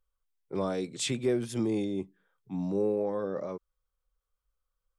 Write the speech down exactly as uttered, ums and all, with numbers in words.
Like, she gives me more of